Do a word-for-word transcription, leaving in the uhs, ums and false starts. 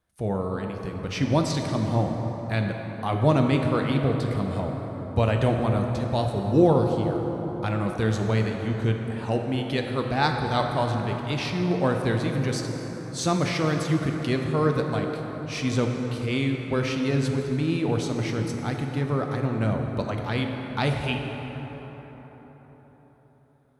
for her or anything, but she wants to come home, and I want to make her able to come home, but I don't want to tip off a war here. I don't know if there's a way that you could help me get her back without causing a big issue, or if there's even just some assurance you could give her that, like, she's okay where she is with me, or some assurance that I could give her. I don't know, but, like, I, I hate